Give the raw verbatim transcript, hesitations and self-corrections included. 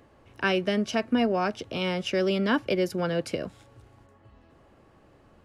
I then check my watch, and surely enough, it is one oh two.